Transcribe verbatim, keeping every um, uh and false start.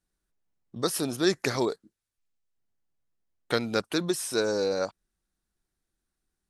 بس بالنسبه لي الكهوه كان بتلبس آه،